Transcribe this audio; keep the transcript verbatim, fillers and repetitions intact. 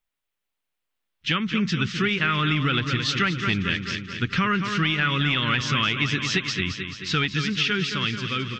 Jumping to the three-hourly relative strength index, the current three-hourly R S I is at sixty, so it doesn't show signs of over